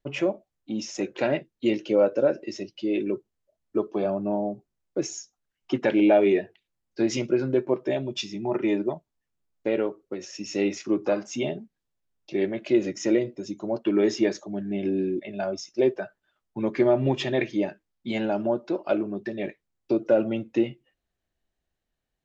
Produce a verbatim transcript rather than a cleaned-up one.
mucho y se cae y el que va atrás es el que lo, lo puede a uno, pues, quitarle la vida. Entonces siempre es un deporte de muchísimo riesgo, pero pues si se disfruta al cien, créeme que es excelente, así como tú lo decías, como en el, en la bicicleta. Uno quema mucha energía y en la moto, al uno tener totalmente